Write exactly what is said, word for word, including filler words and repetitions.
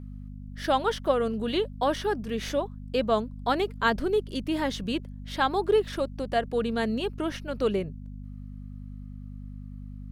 সংস্করণগুলি অসদৃশ এবং অনেক আধুনিক ইতিহাসবিদ সামগ্রিক সত্যতার পরিমাণ নিয়ে প্রশ্ন তোলেন।